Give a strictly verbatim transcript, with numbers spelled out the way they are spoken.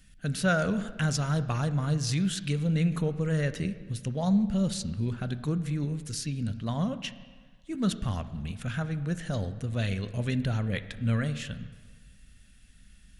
And so, as I by my Zeus-given incorporeity was the one person who had a good view of the scene at large, you must pardon me for having withheld the veil of indirect narration.